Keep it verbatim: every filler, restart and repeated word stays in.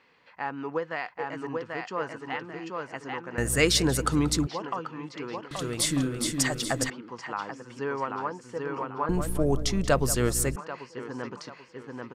Um, whether um, as an individual, as an individual, as an organisation, as a community, what are you doing, doing to, to touch other people's lives? zero one one zero one one four two zero zero six is the number to is the number.